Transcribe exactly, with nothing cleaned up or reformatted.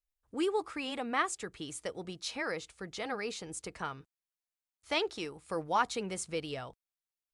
We will create a masterpiece that will be cherished for generations to come. Thank you for watching this video.